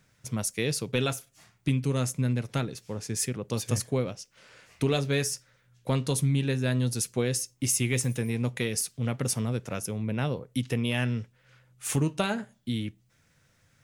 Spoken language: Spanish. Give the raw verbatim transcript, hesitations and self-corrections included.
es más que eso. Ve las pinturas neandertales, por así decirlo, todas sí. estas cuevas. Tú las ves cuántos miles de años después y sigues entendiendo que es una persona detrás de un venado. Y tenían fruta y